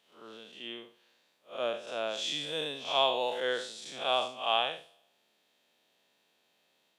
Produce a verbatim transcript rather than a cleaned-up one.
review. But uh, she's been in Audible Air since two thousand five.